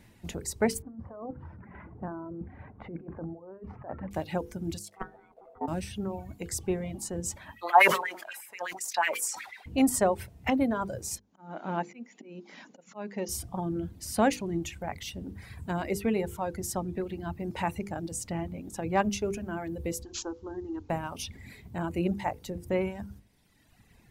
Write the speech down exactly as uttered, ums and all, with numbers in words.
to express themselves, um, to give them words that, that help them describe emotional experiences, labelling of feeling states in self and in others. Uh, I think the, the focus on social interaction uh, is really a focus on building up empathic understanding. So young children are in the business of learning about uh, the impact of their